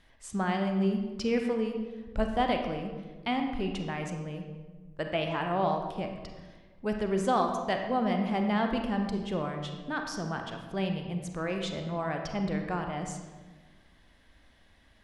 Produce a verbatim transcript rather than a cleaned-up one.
smilingly, tearfully, pathetically, and patronizingly. But they had all kicked, with the result that woman had now become to George not so much a flaming inspiration or a tender goddess,